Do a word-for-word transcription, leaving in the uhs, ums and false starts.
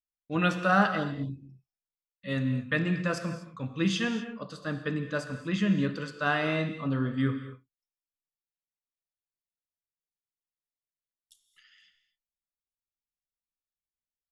Uno está en, en pending task completion, otro está en pending task completion y otro está en under review.